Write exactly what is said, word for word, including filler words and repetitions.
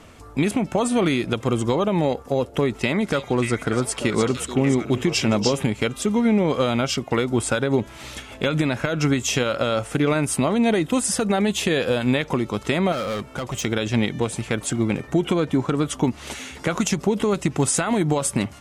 Mi smo pozvali da porazgovaramo o toj temi kako ulazak Hrvatske u Europsku uniju utiče na Bosnu i Hercegovinu, našeg kolegu u Sarajevu Eldina Hadžovića, freelance novinara, i tu se sad nameće nekoliko tema, kako će građani Bosne i Hercegovine putovati u Hrvatsku, kako će putovati po samoj Bosni